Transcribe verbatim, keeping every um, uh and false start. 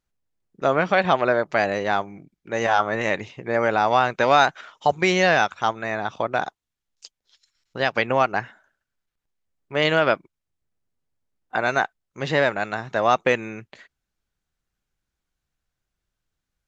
เราไม่ค่อยทำอะไรแปลกๆในยามในยามไอ้เนี่ยดิในเวลาว่างแต่ว่าฮอบบี้ที่เราอยากทำในอนาคตอะเราอยากไปนวดนะไม่ได้นวดแบบอันนั้นอะไม่ใช่แบบนั้นนะแต่ว่าเป็น